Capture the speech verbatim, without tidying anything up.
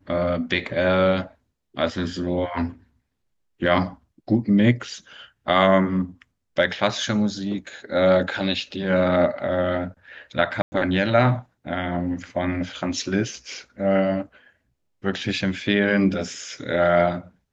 äh, Big L, also so, ja, guten Mix. Ähm, bei klassischer Musik äh, kann ich dir äh, La Campaniella ähm, von Franz Liszt äh, wirklich empfehlen. Das äh,